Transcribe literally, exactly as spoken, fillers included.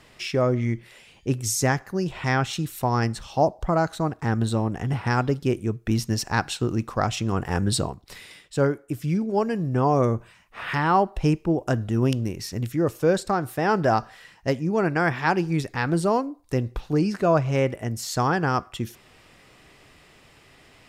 show you exactly how she finds hot products on Amazon and how to get your business absolutely crushing on Amazon. So if you want to know how people are doing this, and if you're a first-time founder that you want to know how to use Amazon, then please go ahead and sign up to